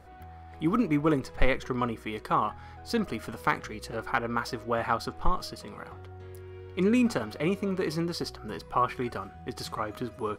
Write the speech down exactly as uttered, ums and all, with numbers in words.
You wouldn't be willing to pay extra money for your car, simply for the factory to have had a massive warehouse of parts sitting around. In lean terms, anything that is in the system that is partially done is described as work